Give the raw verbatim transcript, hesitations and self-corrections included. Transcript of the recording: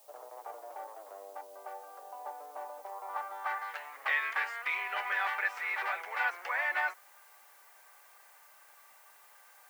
El destino me ha ofrecido algunas buenas.